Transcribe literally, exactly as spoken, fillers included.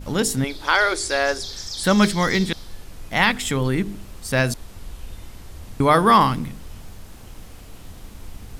listening, Pyro says, so much more interesting. Actually says, you are wrong.